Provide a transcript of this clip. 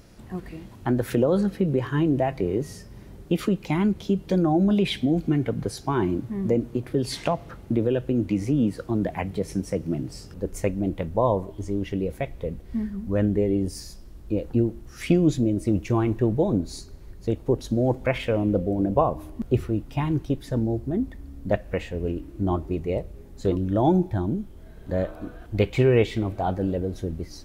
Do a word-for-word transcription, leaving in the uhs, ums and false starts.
Okay. And the philosophy behind that is, if we can keep the normalish movement of the spine, mm. then it will stop developing disease on the adjacent segments. The segment above is usually affected mm-hmm. when there is, yeah, you fuse means you join two bones. So it puts more pressure on the bone above. If we can keep some movement, that pressure will not be there. So in long term, the deterioration of the other levels will be